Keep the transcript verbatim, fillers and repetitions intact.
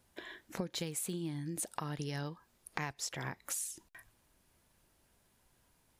for J C N's audio abstracts.